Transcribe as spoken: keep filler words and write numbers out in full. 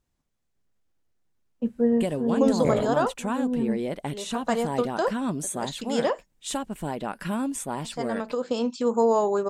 Get a one dollar a month trial period at shopify dot com slash work. shopify dot com slash work. لما تقفي انتي وهو